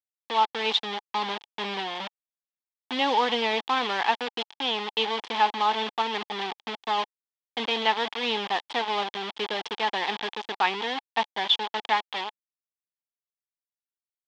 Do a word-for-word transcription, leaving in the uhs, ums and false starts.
cooperation is almost unknown. No ordinary farmer ever became able to have modern farm implements himself, and they never dreamed that several of them could go together and purchase a binder, a thresher, or tractor.